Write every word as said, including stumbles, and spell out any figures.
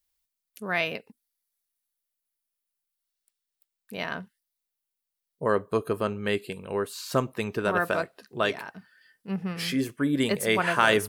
Right. Yeah. Or a book of unmaking or something to that or effect. Book, like yeah. mm-hmm. she's reading it's a hive